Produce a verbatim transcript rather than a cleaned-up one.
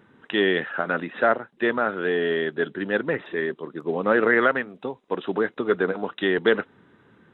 que analizar temas de, del primer mes, eh, porque como no hay reglamento, por supuesto que tenemos que ver